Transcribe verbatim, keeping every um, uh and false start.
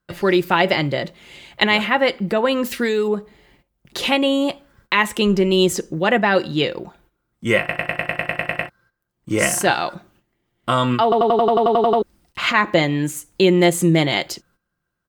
forty-five ended. And yeah. I have it going through Kenny asking Denise, what about you? Yeah. Yeah. So, um, oh, happens in this minute.